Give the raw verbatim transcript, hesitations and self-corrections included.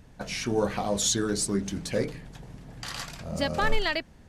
Not sure how seriously to take. ஜப்பானில் நடை